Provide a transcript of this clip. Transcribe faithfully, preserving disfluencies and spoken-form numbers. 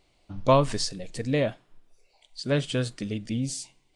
above the selected layer. So let's just delete these